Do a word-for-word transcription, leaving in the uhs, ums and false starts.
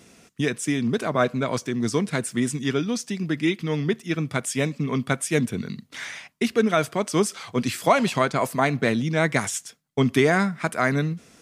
Hier erzählen Mitarbeitende aus dem Gesundheitswesen ihre lustigen Begegnungen mit ihren Patienten und Patientinnen. Ich bin Ralf Potzus und ich freue mich heute auf meinen Berliner Gast. Und der hat einen